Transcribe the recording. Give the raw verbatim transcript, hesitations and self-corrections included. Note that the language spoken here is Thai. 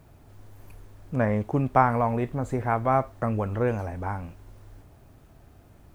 ไหนคุณปางลองลิสต์มาสิครับว่ากังวลเรื่องอะไรบ้าง